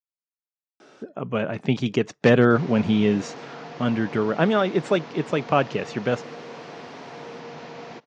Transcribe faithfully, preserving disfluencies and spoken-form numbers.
but I think he gets better when he is under duress. I mean, like, it's like it's like podcasts. Your best